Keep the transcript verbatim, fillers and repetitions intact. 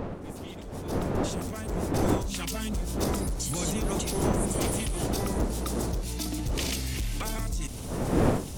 Champagne, body block, party.